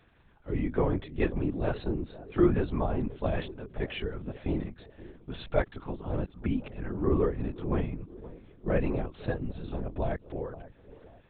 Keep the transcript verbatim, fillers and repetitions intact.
Are you going to give me lessons? Through his mind flashed a picture of the phoenix, with spectacles on its beak and a ruler in its wing, writing out sentences on a blackboard.